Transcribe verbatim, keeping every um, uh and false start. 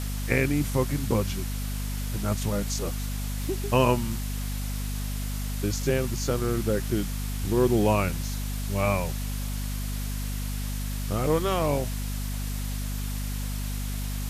any fucking budget, and that's why it sucks. um, they stand at the center that could blur the lines. Wow. I don't know.